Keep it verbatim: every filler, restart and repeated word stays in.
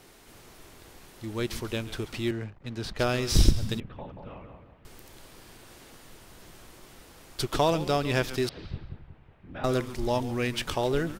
You wait for them to appear in the skies, and then you call them down. To call them down, you have this Mallard long-range caller.